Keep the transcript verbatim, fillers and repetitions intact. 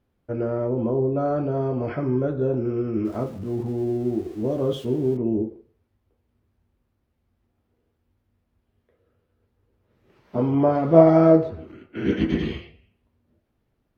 ومولانا محمدا عبده ورسوله أما بعد